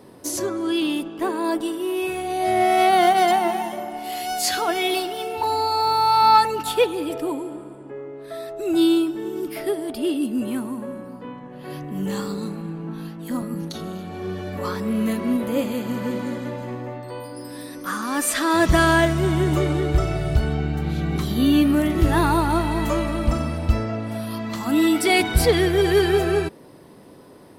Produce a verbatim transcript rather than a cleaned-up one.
수 있다기에 천리 먼 길도 님 그리며 나 여기 왔는데 아사달 님을 나 언제쯤